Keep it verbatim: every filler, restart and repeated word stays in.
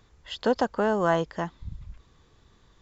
что такое лайка